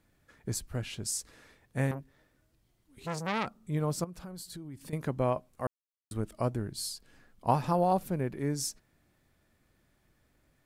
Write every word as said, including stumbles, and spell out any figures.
is precious. And he's not, you know, sometimes too we think about our with others. How often it is